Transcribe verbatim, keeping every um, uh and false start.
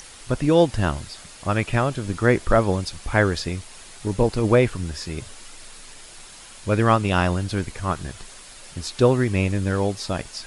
But the old towns, on account of the great prevalence of piracy, were built away from the sea, whether on the islands or the continent, and still remain in their old sites.